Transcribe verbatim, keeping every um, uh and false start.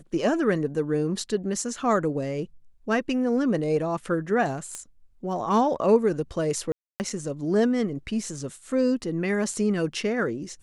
At the other end of the room stood Missus Hardaway, wiping the lemonade off her dress, while all over the place were slices of lemon and pieces of fruit and maraschino cherries.